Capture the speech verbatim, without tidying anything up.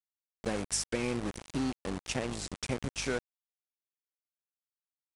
They expand with heat and changes in temperature.